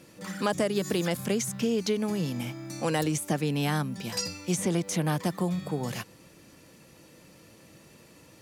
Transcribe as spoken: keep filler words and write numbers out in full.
Materie prime fresche e genuine. Una lista vini ampia e selezionata con cura.